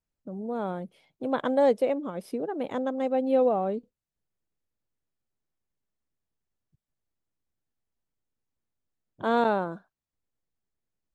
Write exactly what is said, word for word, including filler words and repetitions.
Đúng rồi. Nhưng mà anh ơi, cho em hỏi xíu là mẹ anh năm nay bao nhiêu rồi? À,